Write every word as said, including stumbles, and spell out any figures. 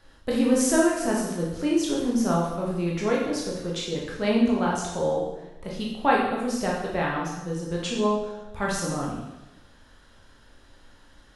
But he was so excessively pleased with himself over the adroitness with which he had claimed the last hole, that he quite overstepped the bounds of his habitual parsimony.